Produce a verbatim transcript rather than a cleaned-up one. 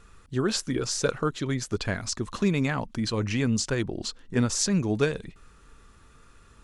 Eurystheus set Hercules the task of cleaning out these Augean stables in a single day.